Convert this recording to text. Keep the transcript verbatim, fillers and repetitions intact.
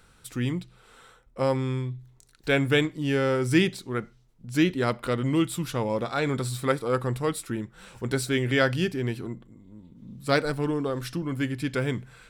streamt. Ähm, denn wenn ihr seht, oder seht, ihr habt gerade null Zuschauer oder ein und das ist vielleicht euer Kontrollstream und deswegen reagiert ihr nicht und seid einfach nur in eurem Stuhl und vegetiert dahin,